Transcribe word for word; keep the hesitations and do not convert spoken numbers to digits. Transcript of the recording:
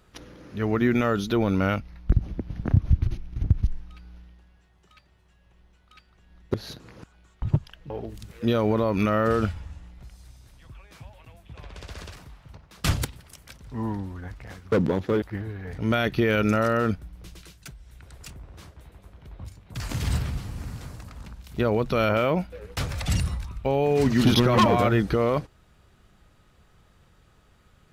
Yo, what are you nerds doing, man? Oh. Yo, what up, nerd? Ooh, that guy's good. Good. Come back here, nerd. Yo, what the hell? Oh, you just got bodied, girl.